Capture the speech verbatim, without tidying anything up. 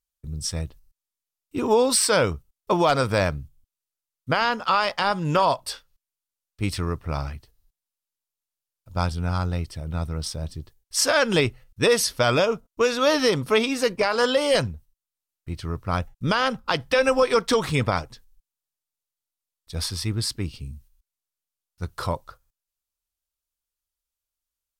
and said, "You also are one of them." "Man, I am not," Peter replied. About an hour later, another asserted, "Certainly, this fellow was with him, for he's a Galilean." Peter replied, "Man, I don't know what you're talking about." Just as he was speaking, the cock